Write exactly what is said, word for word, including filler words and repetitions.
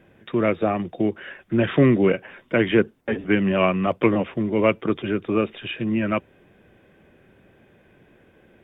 tura zámku nefunguje. Takže teď by měla naplno fungovat, protože to zastřešení je naplno.